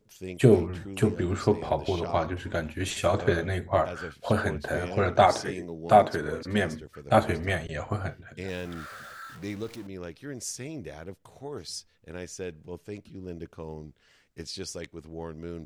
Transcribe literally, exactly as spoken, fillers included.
think they 就 truly 就比如说 understand 跑 the 步的话，就 shock 是感觉小腿的 or 那一块儿 as a 会很 sports 疼，或者 fan 大 of 腿 seeing a 大 woman 腿的 面 sportscaster for the 大腿 first 面 time. 也会很疼。And they look at me like, you're insane, Dad. Of course. And I said, well, thank you, Linda Cohn. It's just like with Warren Moon.